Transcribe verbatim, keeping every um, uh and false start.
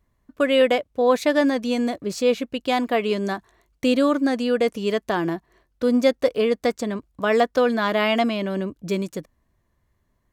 പുഴയുടെ പോഷകനദിയെന്ന് വിശേഷിപ്പിക്കാൻ കഴിയുന്ന തിരൂർ നദിയുടെ തീരത്താണ് തുഞ്ചത്ത് എഴുത്തച്ഛനും വള്ളത്തോൾ നാരായണമേനോനും ജനിച്ചത്.